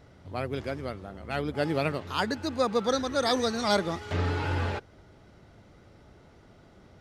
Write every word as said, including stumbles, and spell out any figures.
ராகுல் காந்தி வரலாங்க, ராகுல் காந்தி வரணும். அடுத்து பிரதமர் ராகுல் காந்தி நல்லா இருக்கும்.